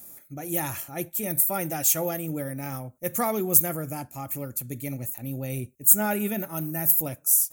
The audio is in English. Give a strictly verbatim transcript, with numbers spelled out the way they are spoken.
But yeah, I can't find that show anywhere now. It probably was never that popular to begin with anyway. It's not even on Netflix.